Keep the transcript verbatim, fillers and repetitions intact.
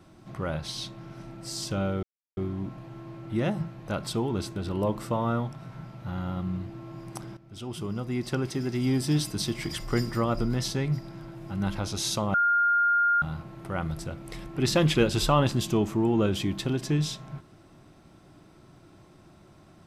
press. So yeah, that's all. There's, there's a log file. Um, there's also another utility that he uses, the Citrix print driver missing, and that has a size uh, parameter. But essentially that's a silent install for all those utilities.